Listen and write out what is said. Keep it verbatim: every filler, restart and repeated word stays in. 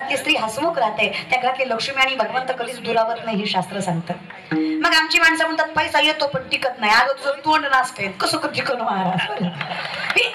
की स्त्री हसमुख राहते त्या घरातली लक्ष्मी आणि भगवंत कधीच दुरावत नाही हे शास्त्र सांगतं। मग आमची माणसं म्हणतात पैसा येतो पण टिकत नाही। अगं तुझं तोंड नाचतंय कसं टिकणं महाराज।